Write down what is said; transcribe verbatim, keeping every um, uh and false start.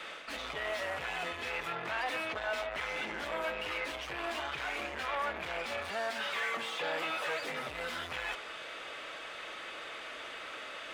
Sure you took it.